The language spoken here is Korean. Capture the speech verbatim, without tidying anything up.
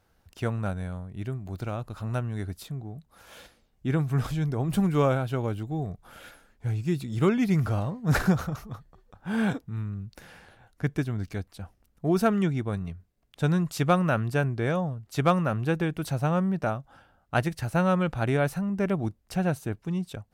기억나네요. 이름 뭐더라? 그 강남역의 그 친구 이름 불러주는데 엄청 좋아하셔가지고 야 이게 이럴 일인가? 음, 그때 좀 느꼈죠. 오삼육이 번님 저는 지방 남자인데요. 지방 남자들도 자상합니다. 아직 자상함을 발휘할 상대를 못 찾았을 뿐이죠.